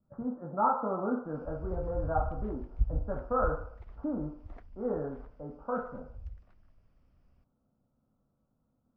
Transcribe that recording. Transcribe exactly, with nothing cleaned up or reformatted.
Peace is not so elusive as we have made it out to be. Instead, first, peace is a person.